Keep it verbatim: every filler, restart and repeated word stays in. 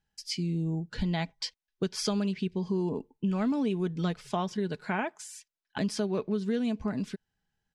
to connect with so many people who normally would like fall through the cracks. And so what was really important for